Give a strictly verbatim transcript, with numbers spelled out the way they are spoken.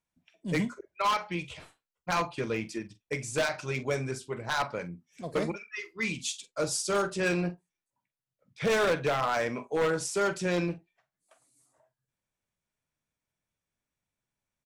Mm-hmm. It could not be calculated exactly when this would happen. Okay. But when they reached a certain paradigm or a certain